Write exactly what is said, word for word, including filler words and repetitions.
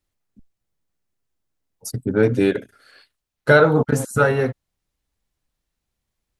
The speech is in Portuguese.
Nossa, que doideira. Cara, eu vou precisar ir aqui.